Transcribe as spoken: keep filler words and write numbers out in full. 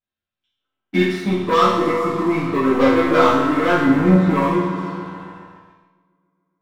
Il sito ha anche costruito le varie grandi di grandi dimensioni